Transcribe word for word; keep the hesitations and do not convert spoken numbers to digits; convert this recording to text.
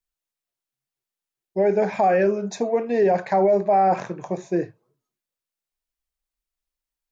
Roedd yr haul yn tywynnu ac awel fach yn chwythu.